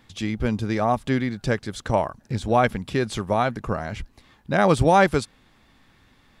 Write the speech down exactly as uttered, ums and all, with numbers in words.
Jeep into the off-duty detective's car. His wife and kids survived the crash. Now his wife is